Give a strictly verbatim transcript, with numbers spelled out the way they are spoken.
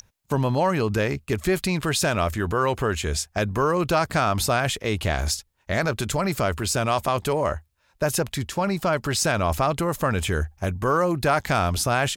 For Memorial Day, get fifteen percent off your Burrow purchase at burrow.com slash ACAST and up to twenty-five percent off outdoor. That's up to twenty-five percent off outdoor furniture at burrow.com slash